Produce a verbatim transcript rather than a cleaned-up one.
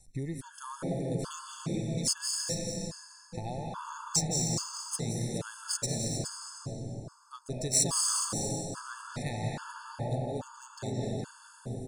beautiful how the design